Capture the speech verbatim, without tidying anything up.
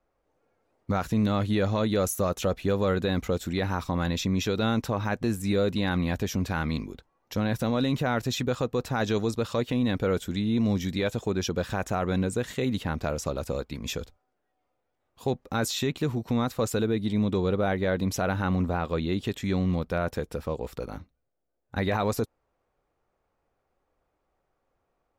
وقتی ناحیه‌ها یا ساتراپیا وارد امپراتوری هخامنشی می‌شدن تا حد زیادی امنیتشون تأمین بود، چون احتمال اینکه ارتشی بخواد با تجاوز به خاک این امپراتوری موجودیت خودشو به خطر بندازه خیلی کمتر از حالت عادی میشد. خب از شکل حکومت فاصله بگیریم و دوباره برگردیم سر همون وقایعی که توی اون مدت اتفاق افتادن. اگه حواست